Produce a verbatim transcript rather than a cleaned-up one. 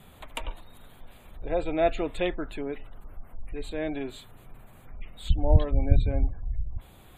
It has a natural taper to it. This end is smaller than this end.